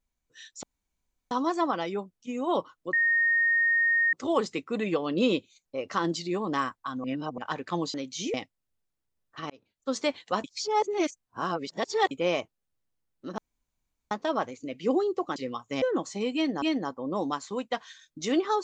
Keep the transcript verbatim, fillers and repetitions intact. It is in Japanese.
さまざまな欲求を通してくるように、えー、感じるようなあのがあるかもしれない自由面。はい。そして私はですね、あ私たちで、またはですね、病院とかもしれません。の制限などの、まあそういったジュニハウス